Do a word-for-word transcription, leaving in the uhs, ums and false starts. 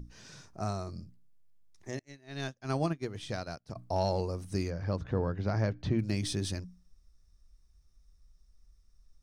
Um, and and and I, and I want to give a shout out to all of the uh, healthcare workers. I have two nieces and